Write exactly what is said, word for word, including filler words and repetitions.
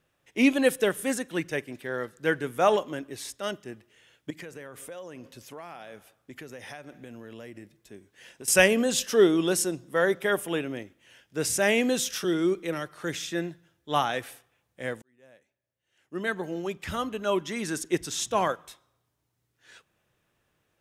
Even if they're physically taken care of, their development is stunted because they are failing to thrive because they haven't been related to. The same is true, listen very carefully to me. The same is true in our Christian life every day. Remember, when we come to know Jesus, it's a start.